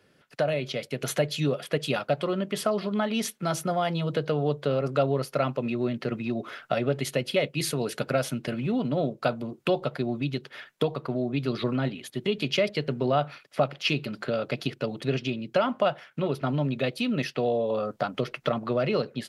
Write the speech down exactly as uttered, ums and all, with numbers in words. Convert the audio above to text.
Вторая часть – это статью, статья, которую написал журналист на основании вот этого вот разговора с Трампом, его интервью. И в этой статье описывалось как раз интервью, ну, как бы то, как его видит, то, как его увидел журналист. И третья часть – это была факт-чекинг каких-то утверждений Трампа, ну, в основном негативный, что там то, что Трамп говорил, это не